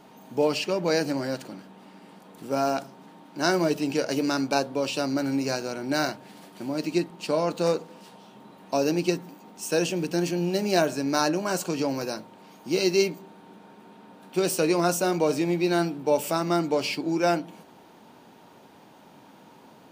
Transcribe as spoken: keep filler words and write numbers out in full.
باشگاه باید حمایت کنه و نه حمایت این که اگه من بد باشم منو نگه دارن، نه حمایتی که چهار تا آدمی که سرشون به تنشون نمیارزه، معلوم از کجا اومدن، یه عده تو استادیوم هستن بازی میبینن، با فهمن، با شعورن،